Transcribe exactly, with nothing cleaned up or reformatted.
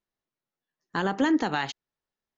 A la planta baixa.